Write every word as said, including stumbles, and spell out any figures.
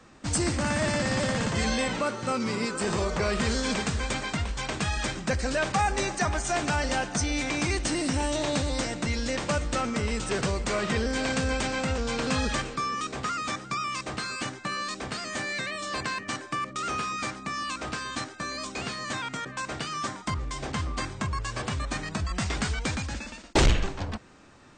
दिल बदतमीज हो गई, देखले पानी जब से नया चीज है, दिल बदतमीज हो गई।